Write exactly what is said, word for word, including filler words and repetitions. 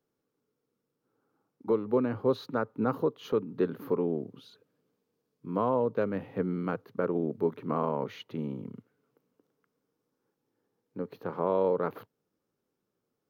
گلبن حسنت نخود شد دلفروز، ما دم همت بر او بگماشتیم. نکته ها رفت